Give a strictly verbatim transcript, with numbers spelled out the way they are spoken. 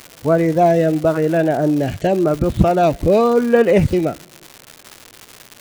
ولذا ينبغي لنا أن نهتم بالصلاة كل الاهتمام.